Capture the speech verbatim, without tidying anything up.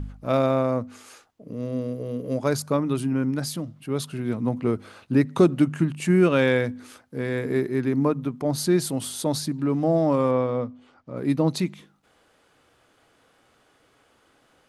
heu, on on reste quand même dans une même nation. Tu vois ce que je veux dire? Donc le les codes de culture et et et et les modes de pensée sont sensiblement, heu heu, identiques.